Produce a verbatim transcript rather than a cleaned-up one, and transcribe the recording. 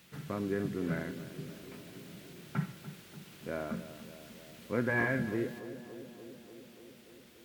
from gentleman that whether the